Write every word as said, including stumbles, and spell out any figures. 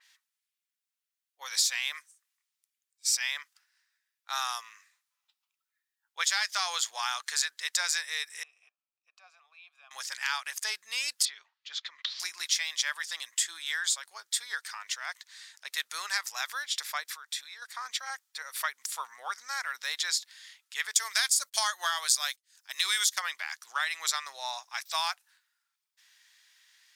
or the same, same, um, which I thought was wild because it, it doesn't it, it it doesn't leave them with an out if they need to just completely change everything in two years. Like what two year contract? Like did Boone have leverage to fight for a two year contract, to fight for more than that, or did they just give it to him? That's the part where I was like, I knew he was coming back. The writing was on the wall. I thought.